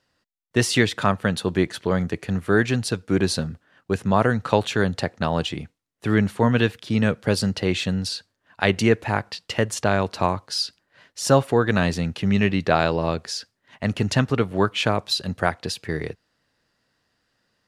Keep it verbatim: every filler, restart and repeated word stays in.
This year's conference will be exploring the convergence of Buddhism with modern culture and technology through informative keynote presentations, idea-packed TED-style talks, self-organizing community dialogues, and contemplative workshops and practice periods.